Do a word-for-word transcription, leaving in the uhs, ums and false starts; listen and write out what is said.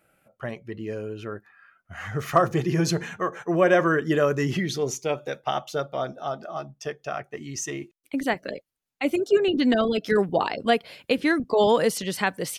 prank videos or, or fart videos or, or, or whatever, you know, the usual stuff that pops up on, on, on TikTok that you see. Exactly. I think you need to know like your why. Like if your goal is to just have this